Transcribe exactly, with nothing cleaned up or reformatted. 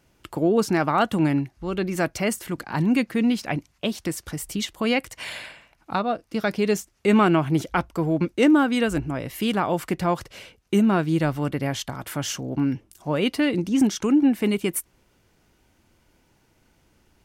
großen Erwartungen wurde dieser Testflug angekündigt, ein echtes Prestigeprojekt. Aber die Rakete ist immer noch nicht abgehoben. Immer wieder sind neue Fehler aufgetaucht. Immer wieder wurde der Start verschoben. Heute, in diesen Stunden, findet jetzt